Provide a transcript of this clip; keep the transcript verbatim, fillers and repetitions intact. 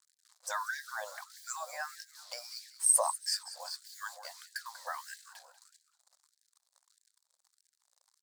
The Reverend William D. Fox was born in Cumberland.